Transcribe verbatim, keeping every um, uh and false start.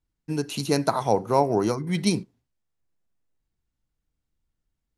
真的提前打好招呼，要预定。